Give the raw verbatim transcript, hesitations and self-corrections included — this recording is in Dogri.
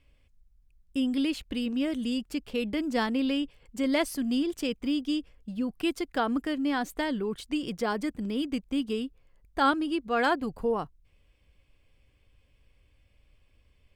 इंग्लिश प्रीमियर लीग च खेढन जाने लेई जेल्लै सुनील छेत्री गी यूके च कम्म करने आस्तै लोड़चदी इजाजत नेईं दित्ती गेई तां मिगी बड़ा दुख होआ।